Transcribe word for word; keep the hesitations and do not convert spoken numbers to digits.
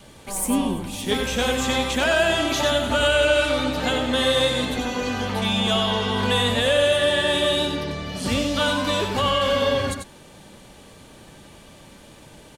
شکر شکر شوند همه توتیان هند زین قند پارس.